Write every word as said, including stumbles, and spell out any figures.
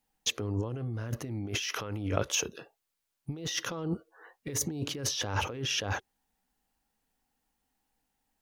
به عنوان مرد مشکانی یاد شده. مشکان اسم یکی از شهرهای شهر